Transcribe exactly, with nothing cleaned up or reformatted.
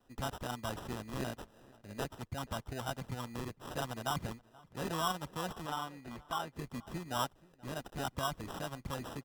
He touchdown by Sam Mitch. And the next attempt by Cole Hackathorn made it seven to nothing. Later on in the first round, the five fifty-two knot, Units capped off a seven-play,